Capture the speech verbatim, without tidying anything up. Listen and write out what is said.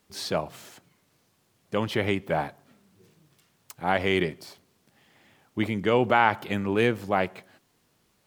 self. Don't you hate that? I hate it. We can go back and live like